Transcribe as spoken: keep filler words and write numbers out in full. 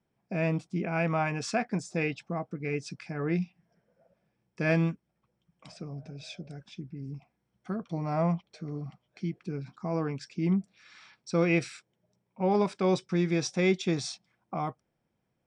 and the I minus second stage propagates a carry, then, so this should actually be purple now to keep the coloring scheme. So if all of those previous stages are